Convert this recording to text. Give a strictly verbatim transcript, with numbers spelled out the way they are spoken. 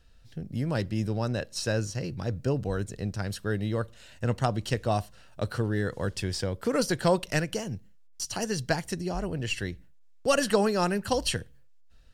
You might be the one that says, hey, my billboard's in Times Square, New York, and it'll probably kick off a career or two. So kudos to Coke. And again, let's tie this back to the auto industry. What is going on in culture?